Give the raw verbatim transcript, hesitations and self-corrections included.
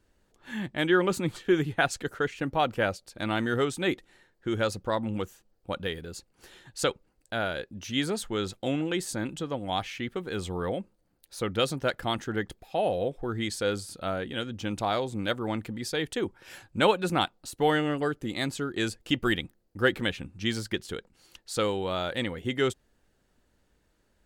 And you're listening to the Ask a Christian podcast, and I'm your host, Nate, who has a problem with what day it is. So, uh, Jesus was only sent to the lost sheep of Israel, so doesn't that contradict Paul, where he says, uh, you know, the Gentiles and everyone can be saved too? No, it does not. Spoiler alert, the answer is keep reading. Great Commission. Jesus gets to it. So, uh, anyway, he goes...